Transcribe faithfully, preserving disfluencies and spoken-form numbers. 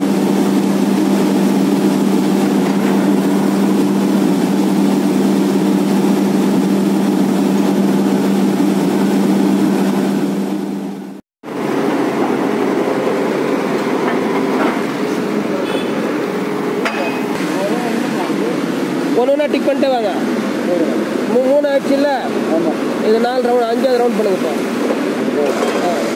ஒன்று டிக் பண்ணிட்டே வாங்க. மூணு ஆயிடுச்சு இல்லை, இது நாலு ரவுண்ட் அஞ்சாவது ரவுண்ட் பண்ணுங்கப்பா.